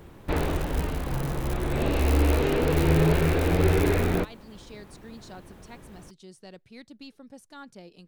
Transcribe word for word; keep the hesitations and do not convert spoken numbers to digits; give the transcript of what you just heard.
Widely shared screenshots of text messages that appear to be from Pescante